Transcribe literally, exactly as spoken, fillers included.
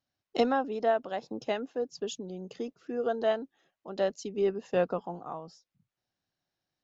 Immer wieder brechen Kämpfe zwischen den Kriegführenden und der Zivilbevölkerung aus.